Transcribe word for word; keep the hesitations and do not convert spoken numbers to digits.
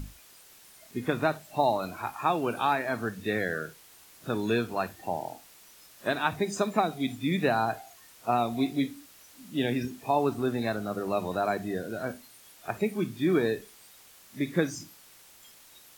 Because that's Paul, and how would I ever dare to live like Paul? And I think sometimes we do that. Uh, we, we, you know, he's, Paul was living at another level, that idea. I, I think we do it because